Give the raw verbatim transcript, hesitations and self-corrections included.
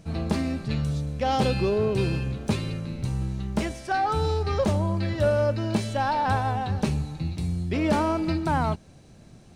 You just gotta go. It's over on the other side, beyond the mountain.